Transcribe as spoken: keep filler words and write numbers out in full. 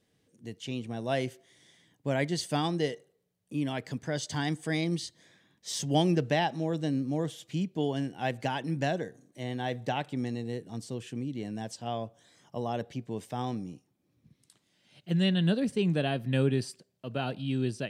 that changed my life. But I just found that, you know, I compressed time frames, swung the bat more than most people, and I've gotten better. And I've documented it on social media, and that's how a lot of people have found me. And then another thing that I've noticed about you is that